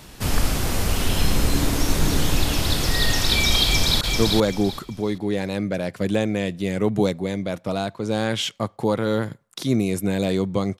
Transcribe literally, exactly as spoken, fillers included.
Roboegók bolygóján emberek, vagy lenne egy ilyen roboego ember találkozás, akkor ki nézne le jobban